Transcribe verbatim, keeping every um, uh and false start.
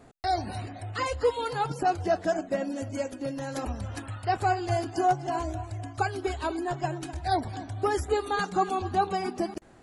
ay ku mu nopp saf jëkkër benn jeeg di nelaw defar leen toogaay kon bi am na gan bés bi maa ko moom damay tëdd